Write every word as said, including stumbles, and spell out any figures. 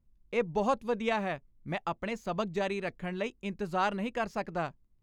ਇਹ ਬਹੁਤ ਵਧੀਆ ਹੈ! ਮੈਂ ਆਪਣੇ ਸਬਕ ਜਾਰੀ ਰੱਖਣ ਲਈ ਇੰਤਜ਼ਾਰ ਨਹੀਂ ਕਰ ਸਕਦਾ।